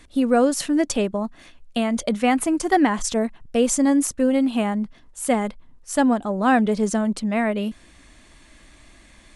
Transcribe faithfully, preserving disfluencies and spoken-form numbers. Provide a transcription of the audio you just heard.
He rose from the table and, advancing to the master, basin and spoon in hand, said, somewhat alarmed at his own temerity,